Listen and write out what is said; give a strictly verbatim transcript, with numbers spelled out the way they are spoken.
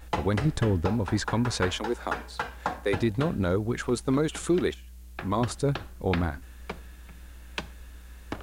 But when he told them of his conversation with Hans, they did not know which was the most foolish, master or man.